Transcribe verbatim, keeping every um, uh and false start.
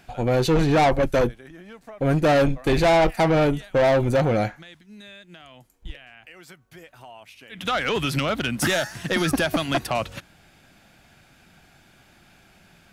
我们休息一下，我们等，我们等，等一下他们回来，我们再回来。No, yeah. It was a bit harsh, James. No, oh, there's no evidence. Yeah, it was definitely Todd.